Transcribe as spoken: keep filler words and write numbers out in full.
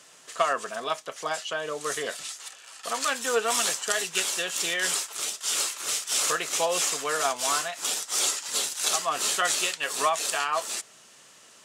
carbon. I left the flat side over here. What I'm going to do is I'm going to try to get this here pretty close to where I want it. I'm going to start getting it roughed out.